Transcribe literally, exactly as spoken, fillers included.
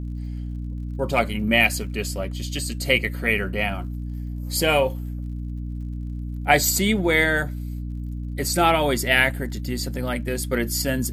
we're talking massive dislike, just, just to take a creator down. So I see where it's not always accurate to do something like this, but it sends